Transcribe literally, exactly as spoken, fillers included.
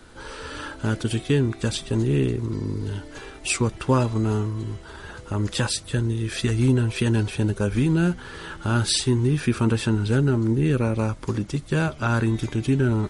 Totrake mikasika ny hoe soatoavina mikasika ny fiahina ny fiainan'ny fianakaviana sy ny fifandraisana izany amin'ny raharaha politika ary indrindrindrina